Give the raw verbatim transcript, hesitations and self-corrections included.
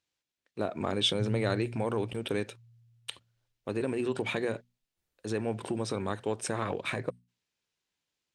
لا معلش، انا لازم اجي عليك مره واثنين وثلاثه. بعدين لما تيجي تطلب حاجه زي ما هو بيطلب مثلا معاك تقعد ساعه او حاجه،